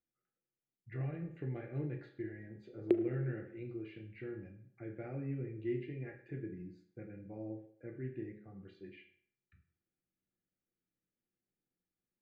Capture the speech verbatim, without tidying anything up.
Drawing from my own experience as a learner of English and German, I value engaging activities that involve everyday conversation.